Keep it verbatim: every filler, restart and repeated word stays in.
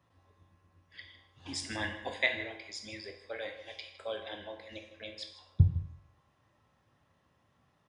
Eastman often wrote his music following what he called an organic principle.